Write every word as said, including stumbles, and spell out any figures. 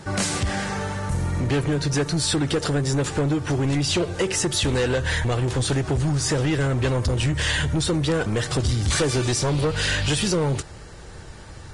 Bienvenue à toutes et à tous sur le quatre-vingt-dix-neuf point deux pour une émission exceptionnelle. Mario Consolé pour vous servir, hein, bien entendu. Nous sommes bien mercredi treize décembre. Je suis en...